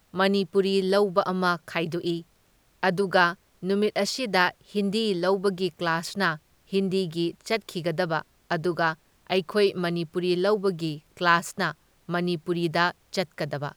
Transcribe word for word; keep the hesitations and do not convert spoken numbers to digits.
ꯃꯅꯤꯄꯨꯔꯤ ꯂꯧꯕ ꯑꯃ ꯈꯥꯏꯗꯣꯛꯏ, ꯑꯗꯨꯒ ꯅꯨꯃꯤꯠ ꯑꯁꯤꯗ ꯍꯤꯟꯗꯤ ꯂꯧꯕꯒꯤ ꯀ꯭ꯂꯥꯁꯅ ꯍꯤꯟꯗꯤꯒꯤ ꯆꯠꯈꯤꯒꯗꯕ, ꯑꯗꯨꯒ ꯑꯩꯈꯣꯏ ꯃꯅꯤꯄꯨꯔꯤ ꯂꯧꯕꯒꯤ ꯀ꯭ꯂꯥꯁꯅ ꯃꯅꯤꯄꯨꯔꯤꯗ ꯆꯠꯀꯗꯕ꯫